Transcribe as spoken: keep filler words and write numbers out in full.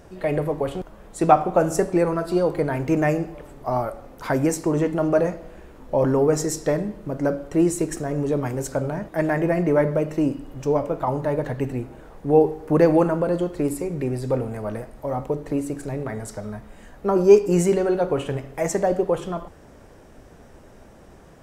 Kind of a question. सिर्फ आपको concept clear होना चाहिए। Okay, ninety nine highest two digit number है और लोवेस्ट इज टेन, मतलब थ्री सिक्स नाइन मुझे माइनस करना है। And ninety nine divide by three जो आपका काउंट आएगा थर्टी थ्री, वो पूरे वो नंबर है जो थ्री से डिविजिबल होने वाले हैं और आपको थ्री सिक्स नाइन माइनस करना है ना। ये इजी लेवल का क्वेश्चन है। ऐसे टाइप के क्वेश्चन आप